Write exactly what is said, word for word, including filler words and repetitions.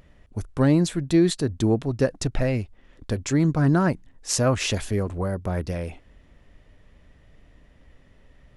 With brains reduced, a doable debt to pay, to dream by night, sell Sheffield ware by day.